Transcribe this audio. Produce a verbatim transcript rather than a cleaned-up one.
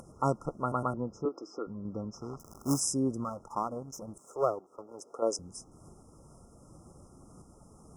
I put my mind into a certain adventure, received my pottage, and fled from his presence.